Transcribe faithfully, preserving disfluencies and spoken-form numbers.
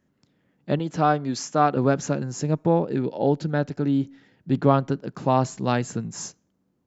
Anytime you start a website in Singapore it will automatically be granted a class license